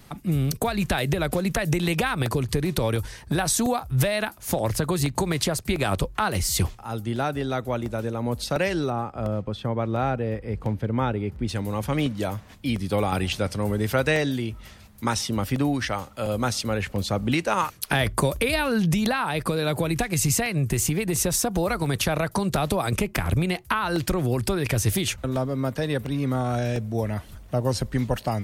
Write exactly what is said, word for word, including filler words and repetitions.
mh, qualità e della qualità e del legame col territorio la sua vera forza, così come ci ha spiegato Alessio. Al di là della qualità della mozzarella eh, possiamo parlare e confermare che qui siamo una famiglia, i titolari ci trattano come dei fratelli, massima fiducia, eh, massima responsabilità. Ecco, e al di là ecco, della qualità che si sente, si vede e si assapora, come ci ha raccontato anche Carmine, altro volto del caseificio. La materia prima è buona, la cosa più importante.